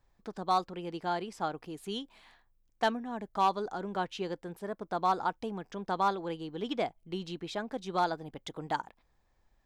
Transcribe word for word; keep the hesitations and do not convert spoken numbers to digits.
தபால்துறை அதிகாரி சாருகேசி தமிழ்நாடு காவல் அருங்காட்சியகத்தின் சிறப்பு தபால் அட்டை மற்றும் தபால் உரையை வெளியிட டிஜிபி சங்கர் ஜிவால் அதனை பெற்றுக் கொண்டார்.